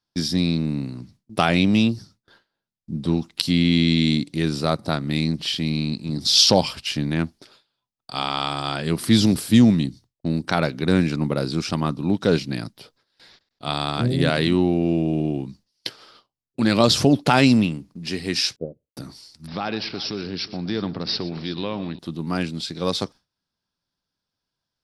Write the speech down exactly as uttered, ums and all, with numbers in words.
em timing do que exatamente em, em sorte, né? Ah, eu fiz um filme com um cara grande no Brasil chamado Lucas Neto. Ah, hum. E aí o, o negócio foi o timing de resposta. Várias pessoas responderam para ser o vilão e tudo mais, não sei o que lá, só